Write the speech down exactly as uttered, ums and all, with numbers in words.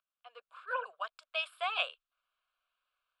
And the crew, what did they say?